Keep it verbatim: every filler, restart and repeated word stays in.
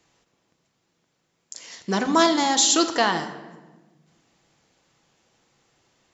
Нормальная шутка.